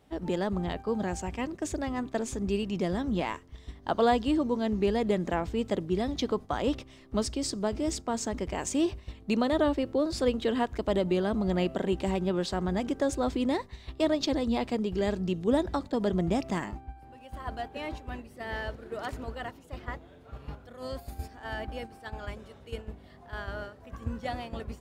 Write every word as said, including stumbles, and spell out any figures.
Bella mengaku merasakan kesenangan tersendiri di dalamnya. Apalagi hubungan Bella dan Raffi terbilang cukup baik meski sebagai sepasang kekasih, di mana Raffi pun sering curhat kepada Bella mengenai pernikahannya bersama Nagita Slavina yang rencananya akan digelar di bulan Oktober mendatang. Sebagai sahabatnya cuma bisa berdoa semoga Raffi sehat, terus uh, dia bisa ngelanjutin uh, ke jenjang yang lebih